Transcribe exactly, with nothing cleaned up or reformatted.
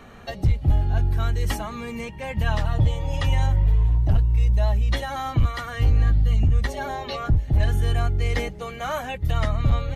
ਅੱਖਾਂ ਦੇ ਸਾਹਮਣੇ ਕਢਾ ਦੇਨੀਆਂ ਤੱਕਦਾ ਹੀ ਜਾਵਾਂ ਇਹਨਾਂ ਤੈਨੂੰ ਚਾਵਾਂ ਨਜ਼ਰਾਂ ਤੇਰੇ ਤੋਂ ਨਾ ਹਟਾਵਾਂ।